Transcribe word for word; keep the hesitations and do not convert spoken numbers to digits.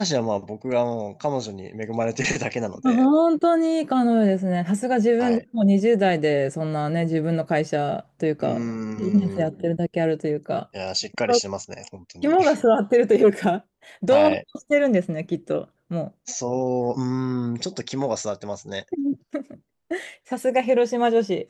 話はまあ僕がもう彼女に恵まれているだけなので、本当にいい彼女ですね。さすが自分はい。でもうにじゅう代で、そんなね、自分の会社といううか、ビジネスやっーん。てるだけあるというか、いや、しっかりしてますね、本当に。肝が据わってるというか、どうはい。してるんですね、きっと。もそう、うーん、ちょっと肝が据わってますね。う、さすが広島女子。